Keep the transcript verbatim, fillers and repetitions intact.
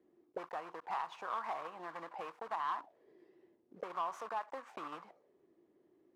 They've got either pasture or hay, and they're going to pay for that. They've also got their feed.